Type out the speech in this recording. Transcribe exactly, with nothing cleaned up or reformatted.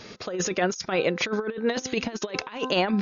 plays against my introvertedness, because like I am